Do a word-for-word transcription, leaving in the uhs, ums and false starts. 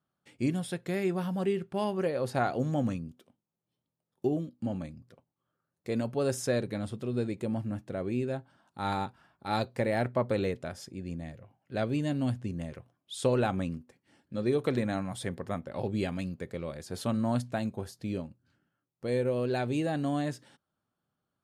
y no sé qué, y vas a morir pobre. O sea, un momento, un momento. Que no puede ser que nosotros dediquemos nuestra vida a, a crear papeletas y dinero. La vida no es dinero, solamente. No digo que el dinero no sea importante, obviamente que lo es. Eso no está en cuestión. Pero la vida no es